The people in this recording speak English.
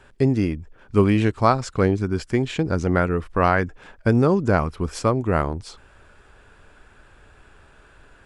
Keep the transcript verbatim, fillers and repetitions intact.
Indeed, the leisure class claims the distinction as a matter of pride, and no doubt with some grounds.